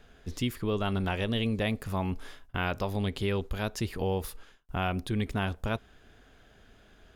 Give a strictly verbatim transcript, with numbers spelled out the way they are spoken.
Ik wilde aan een herinnering denken van uh, dat vond ik heel prettig of um, toen ik naar het pret